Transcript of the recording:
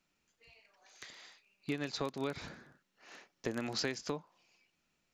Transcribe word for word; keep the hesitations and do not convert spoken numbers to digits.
Y en el software tenemos esto,